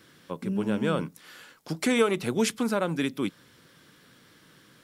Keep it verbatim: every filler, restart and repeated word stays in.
그게 뭐냐면 음. 국회의원이 되고 싶은 사람들이 또